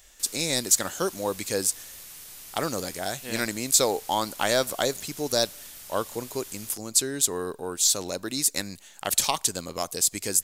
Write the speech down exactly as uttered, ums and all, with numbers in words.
and it's going to hurt more because I don't know that guy. Yeah. You know what I mean? So on, I have I have people that are quote unquote influencers or or celebrities, and I've talked to them about this because